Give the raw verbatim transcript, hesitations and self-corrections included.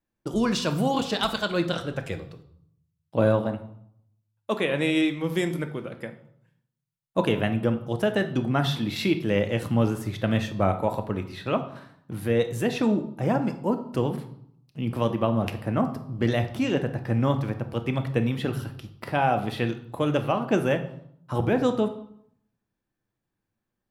נעול שבור שאף אחד לא יטרח לתקן אותו. רואה אורן. אוקיי, אני מבין את הנקודה, כן. אוקיי, ואני גם רוצה לתת דוגמה שלישית לאיך מוזס השתמש בכוח הפוליטי שלו, וזה שהוא היה מאוד טוב, אם כבר דיברנו על תקנות, בלהכיר את התקנות ואת הפרטים הקטנים של חקיקה ושל כל דבר כזה, הרבה יותר טוב